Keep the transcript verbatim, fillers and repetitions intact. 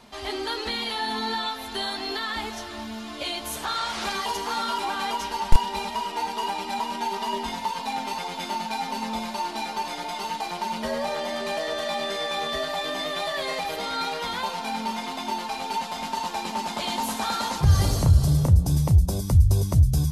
In the middle of the night, it's alright, alright. It's alright.